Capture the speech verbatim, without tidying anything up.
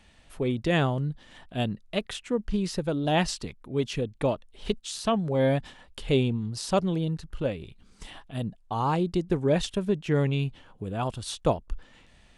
Way down, an extra piece of elastic which had got hitched somewhere came suddenly into play, and I did the rest of the journey without a stop.